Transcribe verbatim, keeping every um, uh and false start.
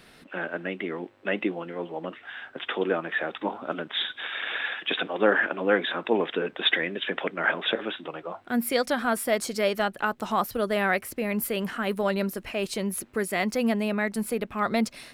a ninety-year-old, ninety-one-year-old woman. It's totally unacceptable, and it's just another another example of the, the strain that's been put in our health service in Donegal. And Síolta has said today that at the hospital they are experiencing high volumes of patients presenting in the emergency department.